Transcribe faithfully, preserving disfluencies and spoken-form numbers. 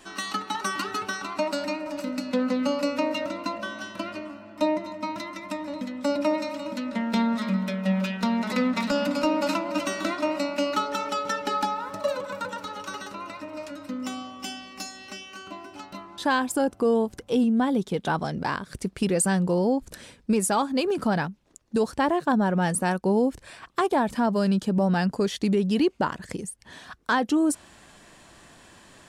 شهرزاد گفت ای ملک جوانبخت. پیرزن گفت مزاح نمی کنم. دختر قمرمنظر گفت اگر توانی که با من کشتی بگیری برخیز. عجوز